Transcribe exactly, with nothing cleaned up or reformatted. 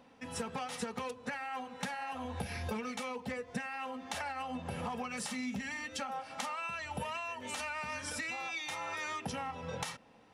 It's about to go down, down. Gonna go get down, down. I wanna see you drop. I wanna see you drop.